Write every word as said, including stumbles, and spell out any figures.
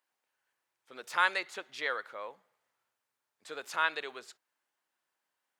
From the time they took Jericho to the time that it was